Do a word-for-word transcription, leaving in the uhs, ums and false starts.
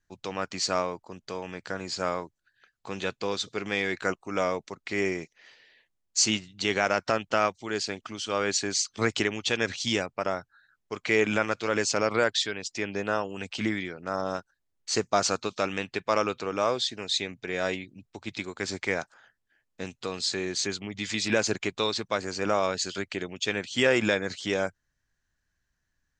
automatizado, con todo mecanizado, con ya todo súper medio y calculado, porque si llegara a tanta pureza, incluso a veces requiere mucha energía para, porque la naturaleza de las reacciones tienden a un equilibrio, nada se pasa totalmente para el otro lado, sino siempre hay un poquitico que se queda. Entonces es muy difícil hacer que todo se pase hacia el lado, a veces requiere mucha energía y la energía